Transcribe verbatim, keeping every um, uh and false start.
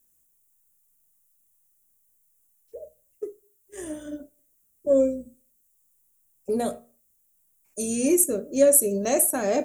Foi. Não, isso. E assim, nessa